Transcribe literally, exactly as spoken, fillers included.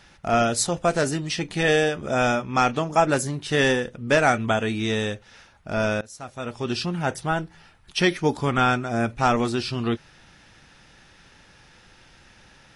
صحبت از این میشه که مردم قبل از این که برن برای سفر خودشون حتما چک بکنن پروازشون رو.